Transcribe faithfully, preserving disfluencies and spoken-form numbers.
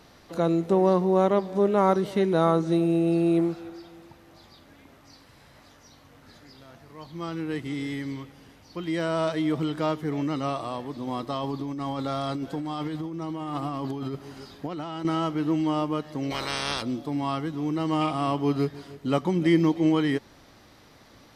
توكلت وهو رب العرش العظيم. الرحمن الرحيم. قل يا أيها الكافرون لا أعبد ما تعبدون ولا أنتم عابدون ما أعبد ولا أنا عابد ما عبدتم ولا أنتم عابدون ما أعبد لكم دينكم ولي